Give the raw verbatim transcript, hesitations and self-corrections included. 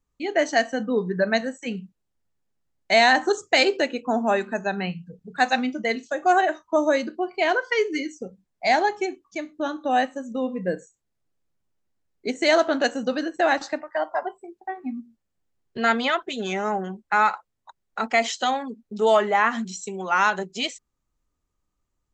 ia deixar essa dúvida, mas assim, é a suspeita que corrói o casamento. O casamento deles foi corro- corroído porque ela fez isso. Ela que, que plantou essas dúvidas. E se ela plantou essas dúvidas, eu acho que é porque ela estava assim traindo. Na minha opinião, a, a questão do olhar dissimulada,